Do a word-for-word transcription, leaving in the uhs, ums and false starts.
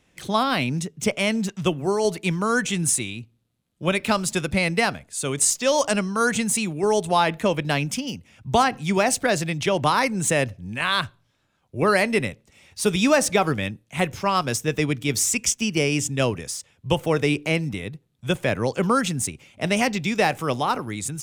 declined to end the world emergency when it comes to the pandemic. So it's still an emergency worldwide COVID nineteen. But U S President Joe Biden said, nah, we're ending it. So the U S government had promised that they would give sixty days notice before they ended the federal emergency. And they had to do that for a lot of reasons.